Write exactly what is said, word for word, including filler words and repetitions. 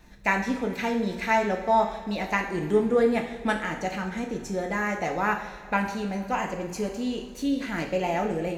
การที่คนไข้มีไข้แล้วก็มีอาการอื่นร่วมด้วยเนี่ยมันอาจจะทำให้ติดเชื้อได้แต่ว่าบางทีมันก็อาจจะเป็นเชื้อที่ที่หายไปแล้วหรืออะไร